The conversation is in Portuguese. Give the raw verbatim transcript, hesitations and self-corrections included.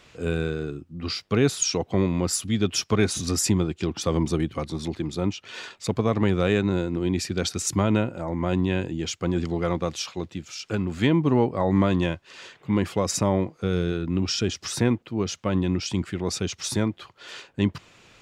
uh, dos preços, ou com uma subida dos preços acima daquilo que estávamos habituados nos últimos anos. Só para dar uma ideia, no, no início desta semana, a Alemanha e a Espanha divulgaram dados relativos a novembro. A Alemanha com uma inflação uh, nos seis por cento, a Espanha nos cinco vírgula seis por cento. Em